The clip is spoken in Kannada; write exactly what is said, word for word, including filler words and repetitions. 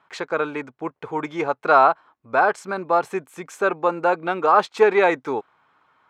ಪ್ರೇಕ್ಷಕರಲ್ಲಿದ್ ಪುಟ್ಟ್ ಹುಡ್ಗಿ ಹತ್ರ ಬ್ಯಾಟ್ಸ್ಮನ್ ಬಾರ್ಸಿದ್ ಸಿಕ್ಸರ್ ಬಂದಾಗ್ ನಂಗ್ ಆಶ್ಚರ್ಯ ಆಯ್ತು.